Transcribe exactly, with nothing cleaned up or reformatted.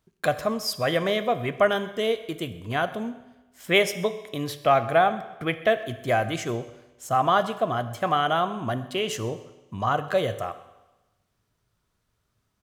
कथं स्वयमेव विपणन्ते इति ज्ञातुं फेस्बुक्, इन्स्टाग्राम्, ट्विट्टर् इत्यादिषु सामाजिकमाध्यमानां मञ्चेषु मार्गयताम्।